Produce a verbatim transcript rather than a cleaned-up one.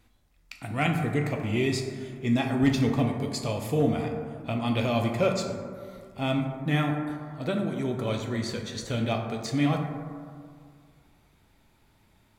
and ran for a good couple of years in that original comic book style format um, under Harvey Kurtzman. Um, now, I don't know what your guys' research has turned up, but to me, I